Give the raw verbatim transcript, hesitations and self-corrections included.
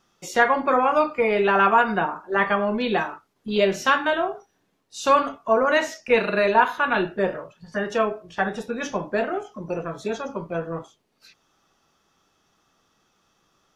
Se ha comprobado que la lavanda, la camomila y el sándalo son olores que relajan al perro. Se han hecho, se han hecho estudios con perros, con perros ansiosos, con perros